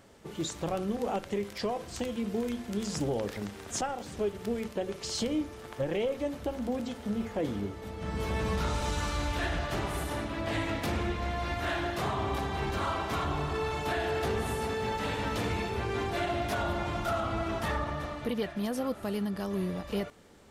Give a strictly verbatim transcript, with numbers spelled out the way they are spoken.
И страну отречется или будет низложен. Царствовать будет Алексей, регентом будет Михаил. Привет, меня зовут Полина Галуева. И это